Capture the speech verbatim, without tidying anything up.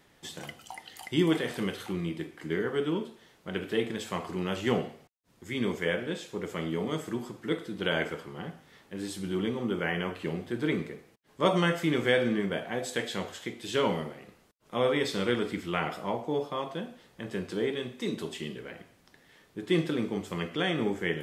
staan. Hier wordt echter met groen niet de kleur bedoeld, maar de betekenis van groen als jong. Vino verdes worden van jonge, vroeg geplukte druiven gemaakt en het is de bedoeling om de wijn ook jong te drinken. Wat maakt Vino Verde nu bij uitstek zo'n geschikte zomerwijn? Allereerst een relatief laag alcoholgehalte en ten tweede een tinteltje in de wijn. De tinteling komt van een kleine hoeveelheid